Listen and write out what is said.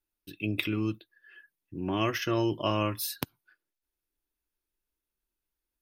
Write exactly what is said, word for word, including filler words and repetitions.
include martial arts,